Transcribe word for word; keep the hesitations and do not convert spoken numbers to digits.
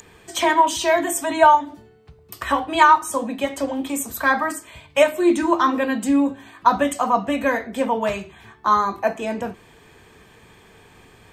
Channel, share this video, help me out so we get to one K subscribers. If we do, I'm gonna do a bit of a bigger giveaway um, at the end of